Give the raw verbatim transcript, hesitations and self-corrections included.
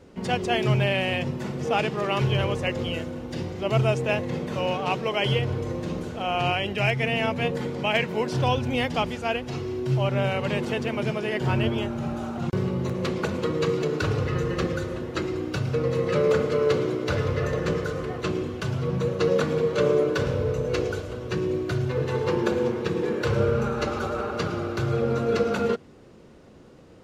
अच्छा अच्छा इन्होंने सारे प्रोग्राम जो हैं वो सेट किए हैं, ज़बरदस्त है। तो आप लोग आइए, एंजॉय करें। यहाँ पे बाहर फूड स्टॉल्स भी हैं काफ़ी सारे और बड़े अच्छे अच्छे मज़े मज़े के खाने भी हैं।